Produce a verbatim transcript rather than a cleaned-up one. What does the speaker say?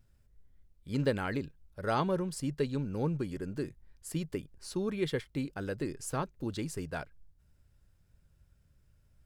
இந்த நாளில் ராமரும் சீதையும் நோன்பு இருந்து சீதை சூர்ய ஷஷ்டி அல்லது சாத் பூஜை செய்தார்.